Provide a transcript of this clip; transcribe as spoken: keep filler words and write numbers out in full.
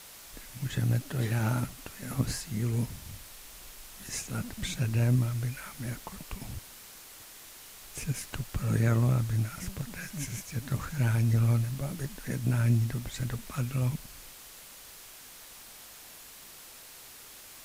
Můžeme to já, tu jeho sílu vyslat předem, aby nám jako tu cestu projelo, aby nás po té cestě to chránilo, nebo aby to jednání dobře dopadlo.